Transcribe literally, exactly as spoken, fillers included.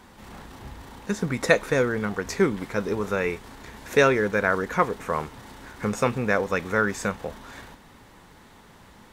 This would be tech failure number two, because it was a failure that I recovered from, from something that was like very simple.